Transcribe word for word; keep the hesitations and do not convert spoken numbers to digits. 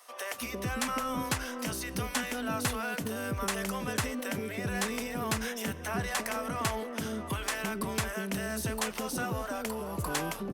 Te quité el mahón, Diosito me dio la suerte. Más te convertiste en mi religión. Y estaría cabrón volver a comerte ese cuerpo sabor a coco.